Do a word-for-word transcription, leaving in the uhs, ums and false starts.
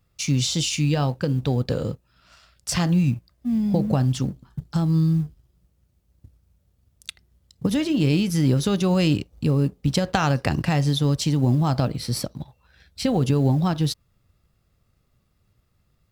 许是需要更多的参与或关注。嗯, 嗯，我最近也一直有时候就会有比较大的感慨，是说其实文化到底是什么？其实我觉得文化就是